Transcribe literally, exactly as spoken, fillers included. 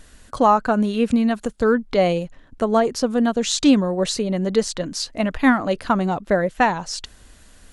Clock on the evening of the third day, the lights of another steamer were seen in the distance, and apparently coming up very fast.